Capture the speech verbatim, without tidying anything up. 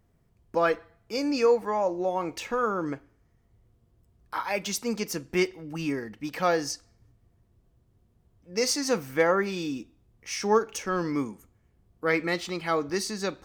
But in the overall long term, I just think it's a bit weird because this is a very short-term move, right? Mentioning how this is a